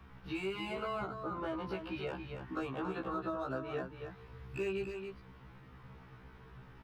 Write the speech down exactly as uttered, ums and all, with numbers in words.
ये ना मैंने चेक किया, भाई ने मुझे थोड़ा थोड़ा वाला दिया कि ये